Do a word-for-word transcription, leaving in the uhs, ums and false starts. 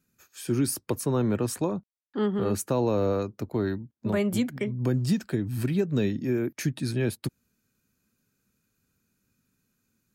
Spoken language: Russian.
всю жизнь с пацанами росла, угу. стала такой... Ну, бандиткой. Бандиткой, вредной, чуть, извиняюсь,